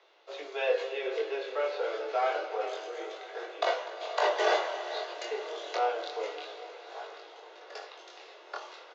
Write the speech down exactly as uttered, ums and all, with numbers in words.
Too bad too that this espresso is a diamond plate for each cookie. Diamond plates.